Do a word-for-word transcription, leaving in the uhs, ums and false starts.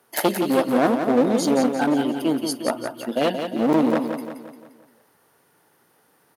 régulièrement au Muséum américain d'histoire naturelle, New York.